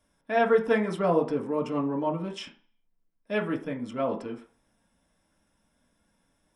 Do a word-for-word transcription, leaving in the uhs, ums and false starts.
Everything is relative, Rođen Romanovich. Everything is relative.